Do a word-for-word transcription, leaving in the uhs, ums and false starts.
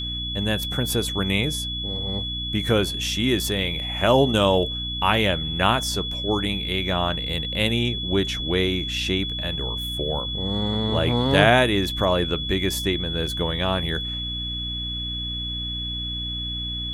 and that's Princess Renee's, mm-hmm. because she is saying, hell no, I am not supporting Aegon in any which way, shape, and or form. Mm-hmm. Like, that is probably the biggest statement that is going on here.